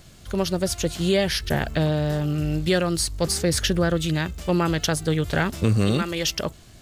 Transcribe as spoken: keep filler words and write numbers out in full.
Można wesprzeć jeszcze, um, biorąc pod swoje skrzydła rodzinę, bo mamy czas do jutra mhm. i mamy jeszcze